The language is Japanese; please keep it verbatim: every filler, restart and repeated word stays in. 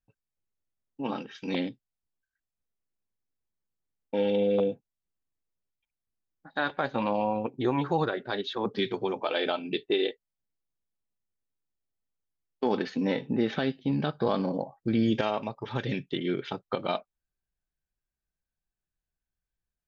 そうなんですね。えー、やっぱりその、読み放題対象っていうところから選んでて、そうですね。で、最近だとあの、フリーダー・マクファレンっていう作家が、